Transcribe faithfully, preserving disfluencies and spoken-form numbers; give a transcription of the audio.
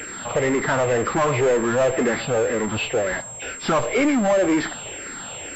put any kind of enclosure over your air conditioner, it'll destroy it. So if any one of these